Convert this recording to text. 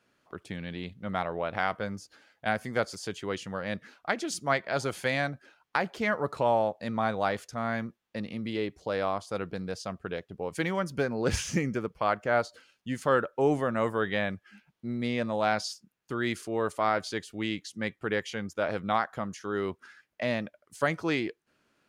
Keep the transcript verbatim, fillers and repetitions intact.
opportunity no matter what happens. And I think that's the situation we're in. I just, Mike, as a fan, I can't recall in my lifetime an N B A playoffs that have been this unpredictable. If anyone's been listening to the podcast, you've heard over and over again me in the last three, four, five, six weeks make predictions that have not come true. And frankly,